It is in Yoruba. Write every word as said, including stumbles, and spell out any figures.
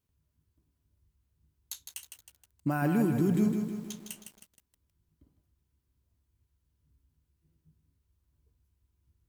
Màálù dúdú.